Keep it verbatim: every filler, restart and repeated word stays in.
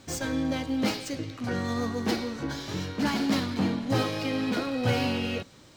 sun that makes it grow. Right now you're walking away.